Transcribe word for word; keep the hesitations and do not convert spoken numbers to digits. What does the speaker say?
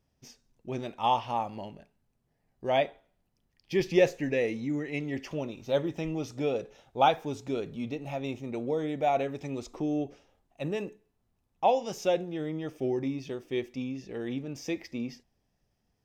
with an aha moment, right? Just yesterday, you were in your twenties. Everything was good. Life was good. You didn't have anything to worry about. Everything was cool. And then all of a sudden, you're in your forties or fifties or even sixties.